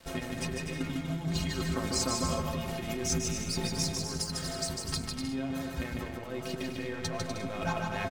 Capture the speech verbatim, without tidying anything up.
Today you will hear from some of the biggest names in sports, social media, and the like, and they are talking about how to